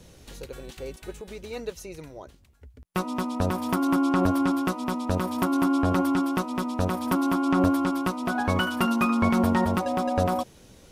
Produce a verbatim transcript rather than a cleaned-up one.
instead of any fades, which will be the end of Season one.